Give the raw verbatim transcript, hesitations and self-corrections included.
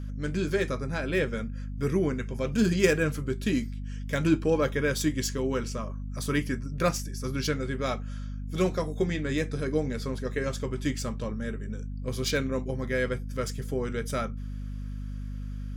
Men du vet att den här eleven, beroende på vad du ger den för betyg, kan du påverka deras psykiska ohälsa. Alltså riktigt drastiskt. Alltså du känner typ där. För de kanske kommer in med jättehög gånger så de ska, okej okay, jag ska ha betygssamtal med Edvin nu. Och så känner de, oh my god, jag vet inte vad jag ska få, du vet så här.